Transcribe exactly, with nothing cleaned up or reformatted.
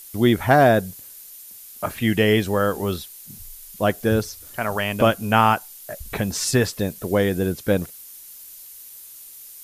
we've had a few days where it was like this. Kind of random. But not consistent the way that it's been